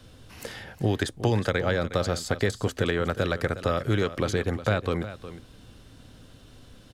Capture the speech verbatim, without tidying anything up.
Uutispuntari ajan tasassa keskustelijoina tällä kertaa ylioppilaslehden päätoimittaja